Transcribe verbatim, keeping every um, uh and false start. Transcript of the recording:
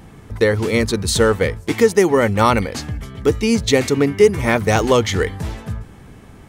there who answered the survey because they were anonymous, but these gentlemen didn't have that luxury.